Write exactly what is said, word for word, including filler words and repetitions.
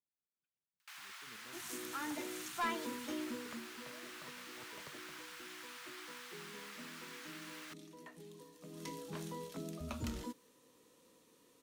On the spine.